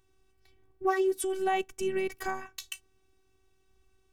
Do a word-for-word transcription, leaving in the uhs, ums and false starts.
Why you too like the red car?